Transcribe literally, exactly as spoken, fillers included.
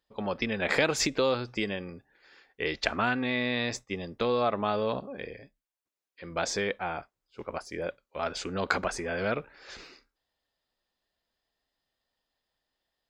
Como tienen ejércitos, tienen eh, chamanes, tienen todo armado eh, en base a su capacidad o a su no capacidad de ver.